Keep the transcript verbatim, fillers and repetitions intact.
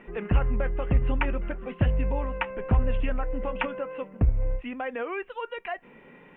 Im Krankenbett verrätst du mir, du fickst mich echt die Volus. Bekomm ne Stirnlacken vom Schulterzucken. Zieh meine Hose runter, ganz